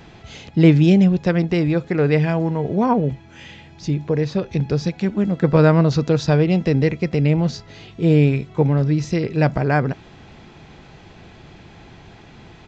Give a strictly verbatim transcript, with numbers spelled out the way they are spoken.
le viene justamente de Dios, que lo deja a uno, wow. Sí, por eso, entonces, qué bueno que podamos nosotros saber y entender que tenemos, eh, como nos dice la palabra,